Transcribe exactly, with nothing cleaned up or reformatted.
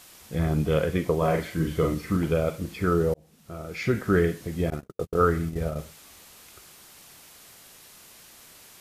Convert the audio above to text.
And uh, I think the lag screws going through that material uh, should create, again, a very uh,